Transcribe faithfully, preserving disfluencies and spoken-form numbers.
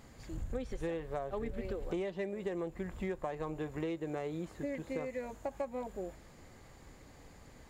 Oui, c'est ça. Ah oui, plutôt. Ouais. Et il n'y a jamais eu tellement de culture, par exemple de blé, de maïs ou tout ça? Culture, pas, pas beaucoup.